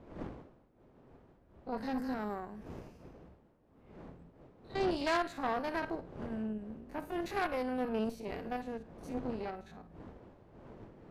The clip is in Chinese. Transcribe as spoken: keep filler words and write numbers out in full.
我看看啊，这一样长，但它不，嗯，它分叉没那么明显，但是几乎一样长。